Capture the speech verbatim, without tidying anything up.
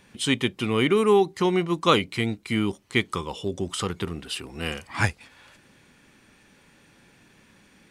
ついてっていうのはいろいろ興味深い研究結果が報告されてるんですよね。はい。